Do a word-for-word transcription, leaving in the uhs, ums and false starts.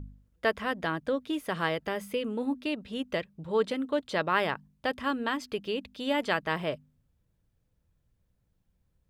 तथा दाँतों की सहायता से मुंह के भीतर भोजन को चबाया तथा मैस्टिकेट किया जाता है।